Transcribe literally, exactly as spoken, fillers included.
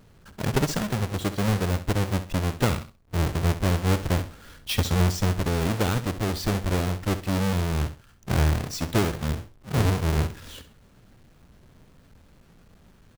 È interessante che questo tema della produttività, dove poi dietro ci sono sempre i dati e poi sempre al routine eh, si torna.